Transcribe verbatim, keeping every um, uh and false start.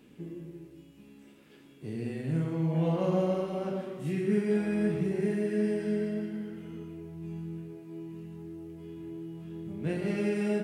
In what you hear, may